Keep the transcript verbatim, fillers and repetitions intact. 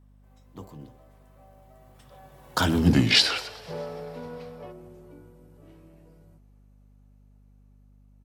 Dokundum. Kalbimi değiştirdim.